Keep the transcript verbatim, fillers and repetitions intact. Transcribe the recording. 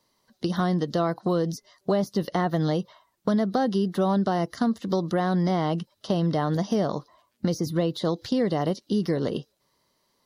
behind the dark woods west of Avonlea, when a buggy drawn by a comfortable brown nag came down the hill. Missus Rachel peered at it eagerly.